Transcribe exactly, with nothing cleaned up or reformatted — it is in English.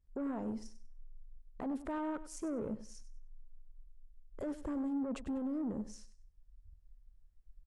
Rise, and if thou art serious, if thy language be in earnest,